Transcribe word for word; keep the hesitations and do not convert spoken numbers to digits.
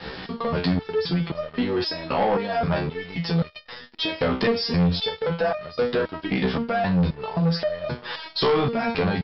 what I'm gonna do for this week. And my viewers saying, oh yeah man, you need to like check out this and check out that. And I was like, there could be a different band and all this kind of stuff. So I went back and I